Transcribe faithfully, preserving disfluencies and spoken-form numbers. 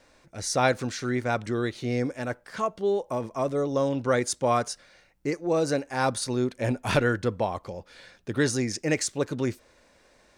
Aside from Sharif Abdur-Rahim and a couple of other lone bright spots, it was an absolute and utter debacle. The Grizzlies inexplicably